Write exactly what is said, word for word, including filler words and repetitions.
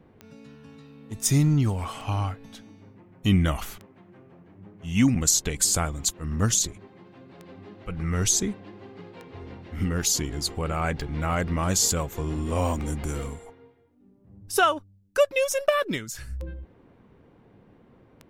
It's in your heart. Enough. You mistake silence for mercy. But mercy? Mercy is what I denied myself long ago. So, good news and bad news.